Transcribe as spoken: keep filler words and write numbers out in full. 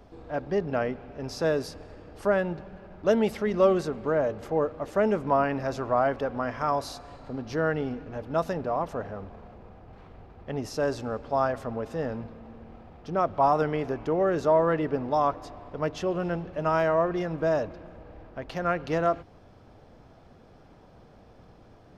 at midnight and says, "Friend, lend me three loaves of bread, for a friend of mine has arrived at my house from a journey and I have nothing to offer him." And he says in reply from within, "Do not bother me, the door has already been locked, and my children and I are already in bed. I cannot get up